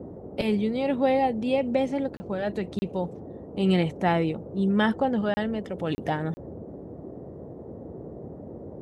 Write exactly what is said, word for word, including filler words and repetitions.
El Junior juega diez veces lo que juega tu equipo en el estadio, y más cuando juega el Metropolitano.